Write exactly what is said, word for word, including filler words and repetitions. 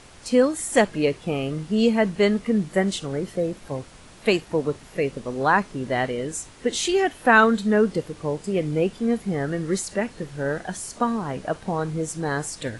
Till Sepia came, he had been conventionally faithful. Faithful with the faith of a lackey, that is, but she had found no difficulty in making of him, in respect of her, a spy upon his master.